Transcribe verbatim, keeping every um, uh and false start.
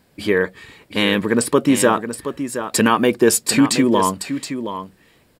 here, and we're going to split these out. We're going to split these out to not make this too too long. Too too long.